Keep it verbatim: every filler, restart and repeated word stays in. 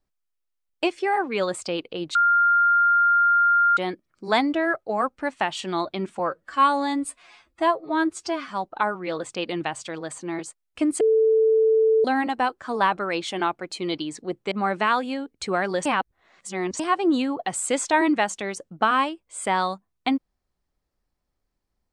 If you're a real estate agent, lender, or professional in Fort Collins that wants to help our real estate investor listeners, consider learn about collaboration opportunities with more value to our listeners, having you assist our investors buy, sell,